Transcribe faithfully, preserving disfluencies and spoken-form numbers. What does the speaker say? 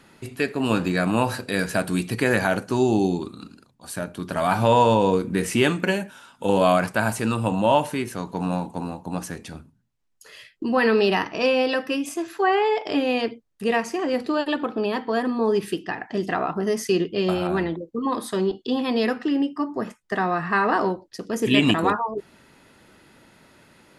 Viste como, digamos, eh, o sea, tuviste que dejar tu, o sea, tu trabajo de siempre o ahora estás haciendo un home office o cómo, cómo, cómo has hecho? Bueno, mira, eh, lo que hice fue, eh, gracias a Dios tuve la oportunidad de poder modificar el trabajo. Es decir, eh, bueno, Ajá. yo como soy ingeniero clínico, pues trabajaba, o se puede decir que Clínico. trabajo.